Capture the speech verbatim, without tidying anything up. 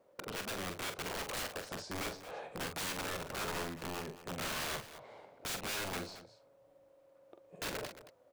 Which I think was definitely what practice to see us, you know, being there and playing what we did, you know, that game was, yeah,